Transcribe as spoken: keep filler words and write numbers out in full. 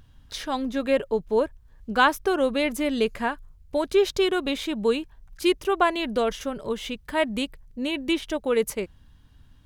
সংযোগের ওপর গাস্তঁ রোবের্জের লেখা পঁচিশটিরও বেশি বই চিত্রবাণীর দর্শন ও শিক্ষার দিক নির্দিষ্ট করেছে।